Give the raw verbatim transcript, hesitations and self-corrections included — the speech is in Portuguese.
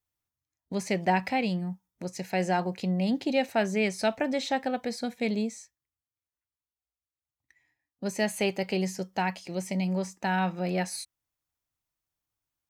Você dá carinho, você faz algo que nem queria fazer só para deixar aquela pessoa feliz. Você aceita aquele sotaque que você nem gostava e assume